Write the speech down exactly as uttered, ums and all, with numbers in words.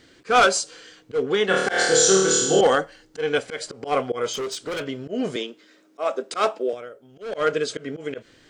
because the wind affects the surface more than it affects the bottom water. So it's going to be moving out the top water more than it's going to be moving the